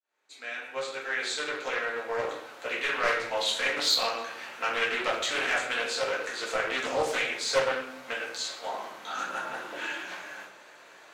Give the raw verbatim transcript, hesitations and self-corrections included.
This man wasn't the greatest zither player in the world, but he did write the most famous song, and I'm going to do about two and a half minutes of it, because if I do the whole thing, it's seven minutes long.